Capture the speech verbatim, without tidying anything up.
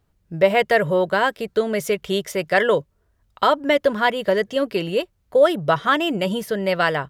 बेहतर होगा कि तुम इसे ठीक से कर लो। अब मैं तुम्हारी गलतियों के लिए कोई बहाने नहीं सुनने वाला।